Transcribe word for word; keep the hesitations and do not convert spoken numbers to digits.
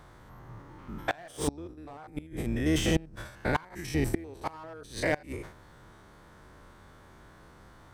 Absolutely not need ignition. Nitrogen feels hotter.